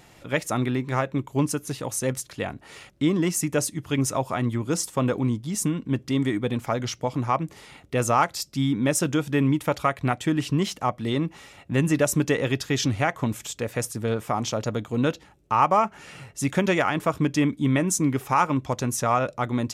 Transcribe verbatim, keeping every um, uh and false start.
Rechtsangelegenheiten grundsätzlich auch selbst klären. Ähnlich sieht das übrigens auch ein Jurist von der Uni Gießen, mit dem wir über den Fall gesprochen haben. Der sagt, die Messe dürfe den Mietvertrag natürlich nicht ablehnen, wenn sie das mit der eritreischen Herkunft der Festivalveranstalter begründet. Aber sie könnte ja einfach mit dem immensen Gefahrenpotenzial argumentieren,